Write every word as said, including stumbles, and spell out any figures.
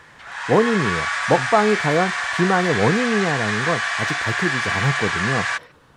원인이에요. 먹방이 과연 비만의 원인이냐라는 건 아직 밝혀지지 않았거든요.